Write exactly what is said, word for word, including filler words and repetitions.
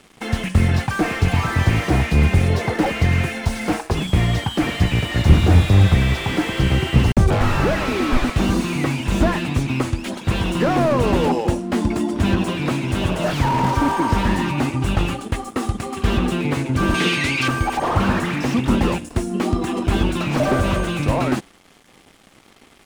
Super jump.